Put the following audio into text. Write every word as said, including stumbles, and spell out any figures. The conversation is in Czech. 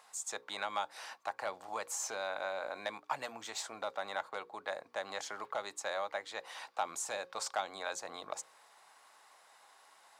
s cepínama, tak vůbec ne, a nemůžeš sundat ani na chvilku de, téměř rukavice, jo, takže tam se to skalní lezení vlastně